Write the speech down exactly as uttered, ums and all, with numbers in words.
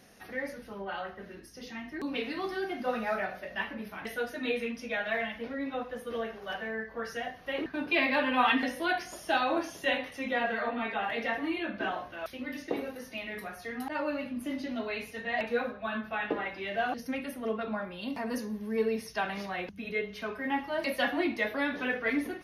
which will allow like the boots to shine through. Ooh, maybe we'll do like a going out outfit. That could be fun. This looks amazing together, and I think we're gonna go with this little like leather corset thing. Okay, I got it on. This looks so sick together. Oh my god, I definitely need a belt though. I think we're just gonna go with the standard Western one. That way we can cinch in the waist a bit. I do have one final idea though, just to make this a little bit more me. I have this really stunning like beaded choker necklace. It's definitely different, but it brings the